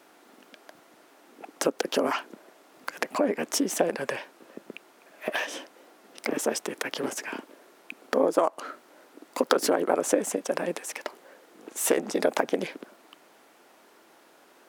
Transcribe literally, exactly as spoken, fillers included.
ちょっと今日は声が小さいので控えさせていただきますが、どうぞ今年は今の先生じゃないですけど、千里の滝に